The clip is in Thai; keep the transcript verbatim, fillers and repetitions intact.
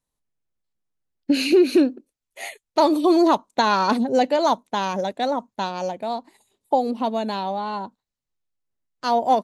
ต้องคงหลับตาแล้วก็หลับตาแล้วก็หลับตาแล้วก็คงภาวนาว่าเอาออก